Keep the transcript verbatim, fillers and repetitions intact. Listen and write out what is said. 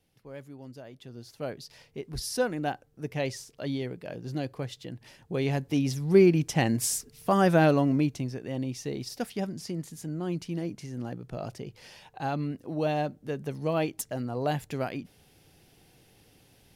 where everyone's at each other's throats. It was certainly that the case a year ago, there's no question, where you had these really tense five-hour-long meetings at the N E C, stuff you haven't seen since the nineteen eighties in the Labour Party, um, where the, the right and the left are at each